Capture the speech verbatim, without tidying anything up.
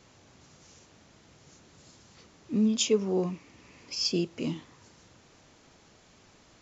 ничего сипи